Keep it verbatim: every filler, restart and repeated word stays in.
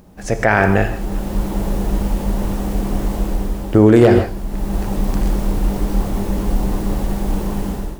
ราชการนะรู้หรือยัง